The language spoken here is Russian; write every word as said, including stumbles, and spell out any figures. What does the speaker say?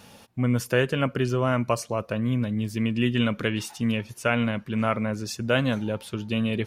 Мы настоятельно призываем посла Танина незамедлительно провести неофициальное пленарное заседание для обсуждения реформ.